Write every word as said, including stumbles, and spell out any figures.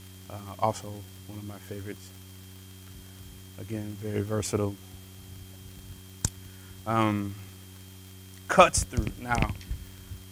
Uh, also one of my favorites. Again, very versatile. Um, cuts through. Now,